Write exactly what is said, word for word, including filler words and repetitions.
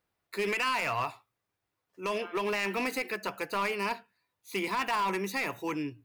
คืนไม่ได้เหรอโรงโรงแรมก็ไม่ใช่กระจอกกระจอยนะสี่ห้าดาวเลยไม่ใช่เหรอคุณ